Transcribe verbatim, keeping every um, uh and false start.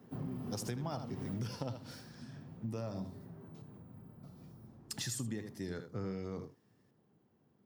Asta e marketing, da. Da. Și subiecte.